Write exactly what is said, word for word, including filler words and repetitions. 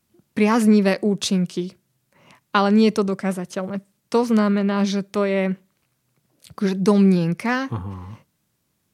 priaznivé účinky. Ale nie je to dokázateľné. To znamená, že to je akože domnienka. Aha.